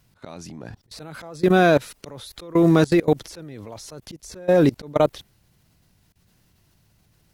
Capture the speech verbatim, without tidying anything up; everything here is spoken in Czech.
nacházíme? My se nacházíme v prostoru mezi obcemi Vlasatice, Litobratří